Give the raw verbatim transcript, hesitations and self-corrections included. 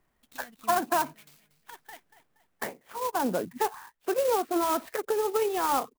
はい、そうなんだ。じゃあ次のその資格の分野